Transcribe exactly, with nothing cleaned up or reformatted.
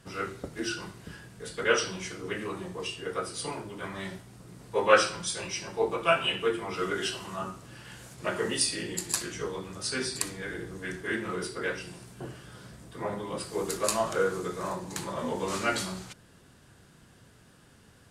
вже підпишемо розпорядження щодо виділення коштів. Яка це сума буде, ми побачимо в сьогоднішньому клопотанні і потім вже вирішимо на, на комісії, після чого на сесії відповідно розпорядження. Тому, будь ласка, водоканал, водоканал обленерго.